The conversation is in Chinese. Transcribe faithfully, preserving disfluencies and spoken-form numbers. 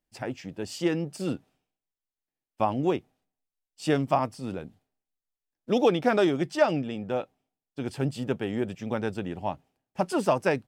采取的先治防卫、先发制人。如果你看到有一个将领的这个层级的北约的军官在这里的话，他至少在